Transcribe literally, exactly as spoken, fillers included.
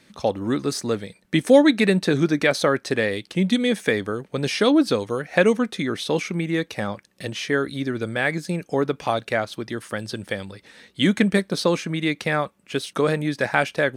called Rootless Living. Before we get into who the guests are today, can you do me a favor? When the show is over, head over to your social media account and share either the magazine or the podcast with your friends and family. You can pick the social media account. Just go ahead and use the hashtag